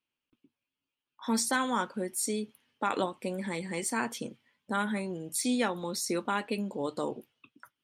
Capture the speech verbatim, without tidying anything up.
學生話佢知伯樂徑係喺沙田，但係唔知有冇小巴經嗰度